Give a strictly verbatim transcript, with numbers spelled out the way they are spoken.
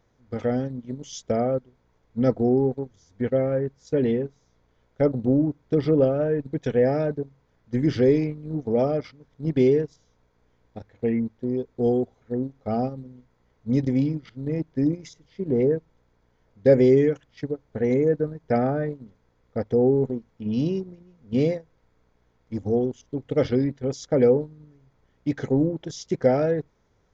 бараньему стаду на гору взбирается лес, как будто желает быть рядом движению влажных небес. Покрытые охрою камни, недвижные тысячи лет, доверчиво преданы тайне, которой имени нет. И воздух дрожит раскаленный, и круто стекает